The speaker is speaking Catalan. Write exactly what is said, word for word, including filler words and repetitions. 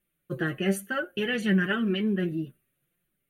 Tota aquesta era generalment de lli.